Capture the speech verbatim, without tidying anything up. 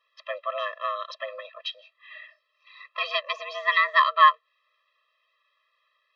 Aspoň podle, uh, aspoň v mých očích. Takže myslím, že za nás za oba